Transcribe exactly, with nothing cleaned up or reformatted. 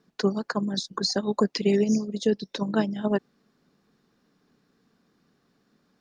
tutubaka amazu gusa ahubwo turebe n'uburyo dutunganya aho abaturage